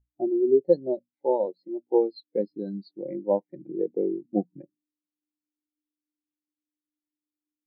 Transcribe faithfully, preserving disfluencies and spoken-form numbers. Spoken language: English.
On a related note, four of Singapore's presidents were involved in the labour movement.